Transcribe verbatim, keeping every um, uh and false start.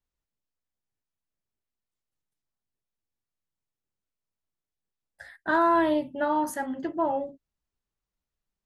Ai, nossa, é muito bom.